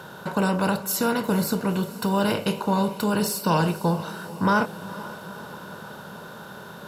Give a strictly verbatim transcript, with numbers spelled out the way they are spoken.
La collaborazione con il suo produttore e coautore storico, Marco